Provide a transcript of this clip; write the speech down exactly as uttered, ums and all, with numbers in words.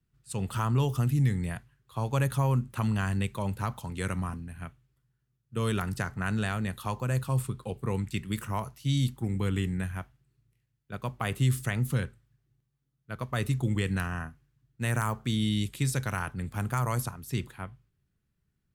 สงครามโลกครั้งที่หนึ่งเนี่ยเขาก็ได้เข้าทำงานในกองทัพของเยอรมันนะครับโดยหลังจากนั้นแล้วเนี่ยเขาก็ได้เข้าฝึกอบรมจิตวิเคราะห์ที่กรุงเบอร์ลินนะครับแล้วก็ไปที่แฟรงก์เฟิร์ตแล้วก็ไปที่กรุงเวียนนาในราวปีคริสต์ศักราชหนึ่งพันเก้าร้อยสามสิบครับ